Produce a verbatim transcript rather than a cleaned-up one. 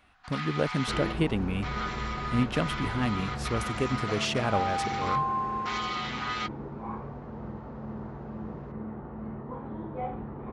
Don't you let him start hitting me. And he jumps behind me so as to get into the shadow, as it were.